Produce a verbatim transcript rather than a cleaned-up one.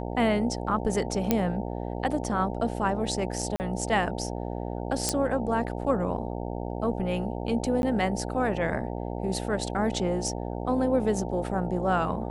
and, opposite to him, at the top of five or six stone steps, a sort of black portal, opening into an immense corridor, whose first arches only were visible from below.